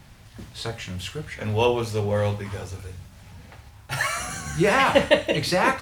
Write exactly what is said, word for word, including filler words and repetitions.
section of Scripture. And woe was the world because of it. Yeah, exactly.